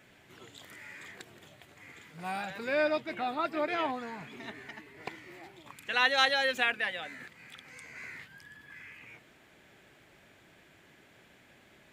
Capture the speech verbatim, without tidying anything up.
ले लो ते खावा चोरिया हुन चल आ जाओ आ जाओ आ जाओ साइड पे आ जाओ